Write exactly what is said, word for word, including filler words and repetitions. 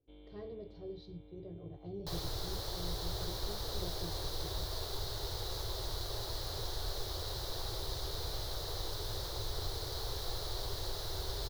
Keine metallischen Federn oder ähnliche Bestandteile sind für die Konstruktion verantwortlich.